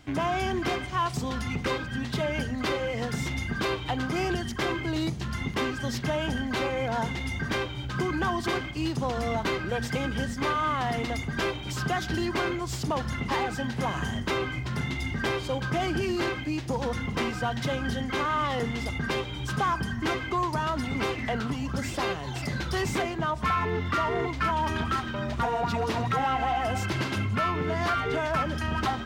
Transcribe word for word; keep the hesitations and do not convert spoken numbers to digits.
Man gets hassled, he goes through changes, and when it's complete, he's the stranger who knows what evil lurks in his mind, especially when the smoke has him blind. So pay heed, people, these are changing times. Stop, look around you, and read the signs. They say now stop, don't talk, hold your gas, no left turn,